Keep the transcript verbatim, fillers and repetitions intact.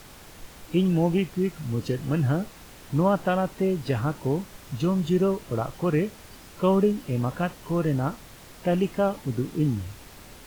ᱤᱧ ᱢᱳᱵᱤᱠᱣᱤᱠ ᱢᱩᱪᱟᱹᱫ ᱢᱟᱹᱱᱦᱟᱹ ᱱᱚᱣᱟ ᱛᱟᱞᱟᱛᱮ ᱡᱟᱦᱟᱸ ᱠᱚ ᱡᱚᱢᱡᱤᱨᱟᱹᱣ ᱚᱲᱟᱜ ᱠᱚᱨᱮ ᱠᱟᱹᱣᱰᱤᱧ ᱮᱢᱟᱠᱟᱫ ᱠᱚ ᱨᱮᱱᱟᱜ ᱛᱟᱹᱞᱤᱠᱟ ᱩᱫᱩᱜ ᱟᱹᱧ ᱢᱮ ᱾